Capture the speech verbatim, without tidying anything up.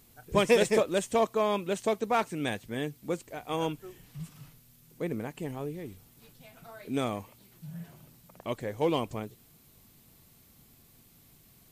Punch. Let's talk. Let's talk. Um. Let's talk the boxing match, man. What's um. Wait a minute. I can't hardly hear you. You can't. All right. No. Okay. Hold on, Punch.